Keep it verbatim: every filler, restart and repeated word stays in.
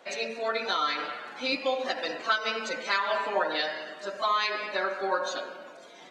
nineteen forty-nine, people have been coming to California to find their fortune.